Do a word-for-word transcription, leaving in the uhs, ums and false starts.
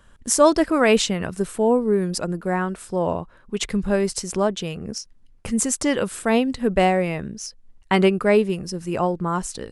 The sole decoration of the four rooms on the ground floor, which composed his lodgings, consisted of framed herbariums and engravings of the old masters.